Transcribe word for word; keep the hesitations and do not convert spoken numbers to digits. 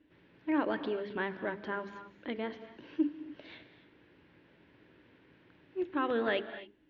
I got lucky with my reptiles, I guess. It's probably like